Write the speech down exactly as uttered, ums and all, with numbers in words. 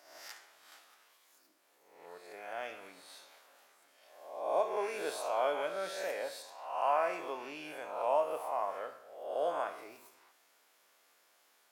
Believest thou when thou sayest, I believe in God the Father Almighty,